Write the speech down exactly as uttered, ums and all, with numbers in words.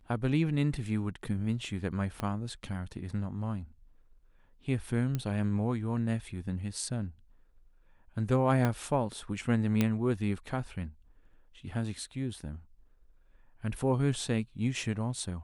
I believe an interview would convince you that my father's character is not mine. He affirms I am more your nephew than his son, and though I have faults which render me unworthy of Catherine, she has excused them, and for her sake you should also.